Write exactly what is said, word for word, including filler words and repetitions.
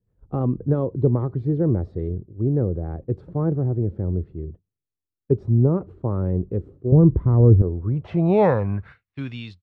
Um, now, democracies are messy. We know that. It's fine for having a family feud. It's not fine if foreign powers are reaching in through these